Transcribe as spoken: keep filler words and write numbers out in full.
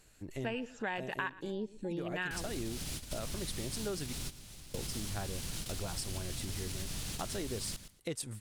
And, Space Red and, at E three you know, now. I can tell you uh, from experience, and those of you who've had a, a glass of wine or two here and there, I'll tell you this: it's